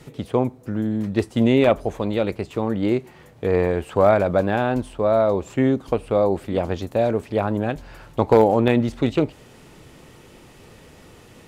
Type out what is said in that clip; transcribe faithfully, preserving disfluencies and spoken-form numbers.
qui sont plus destinés à approfondir les questions liées euh, soit à la banane, soit au sucre, soit aux filières végétales, aux filières animales. Donc on, on a une disposition qui